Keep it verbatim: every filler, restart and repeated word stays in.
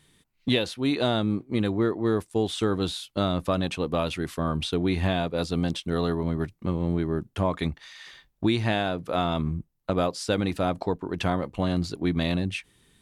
Yes, we, um, you know, we're we're a full service uh, financial advisory firm. So we have, as I mentioned earlier when we were when we were talking, we have um, about seventy-five corporate retirement plans that we manage.